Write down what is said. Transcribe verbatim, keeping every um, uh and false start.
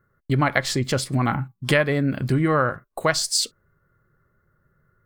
You might actually just want to get in, do your quests.